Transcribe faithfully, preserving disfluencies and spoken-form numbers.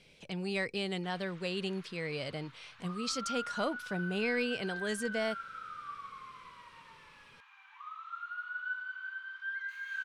And we are in another waiting period, and, and we should take hope from Mary and Elizabeth.